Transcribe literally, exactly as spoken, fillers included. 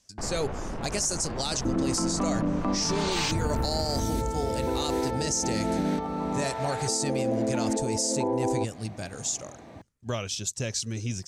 And so I guess that's a logical place to start. Surely we are all hopeful and optimistic that Marcus Semien will get off to a significantly better start. Broadus just texted me. He's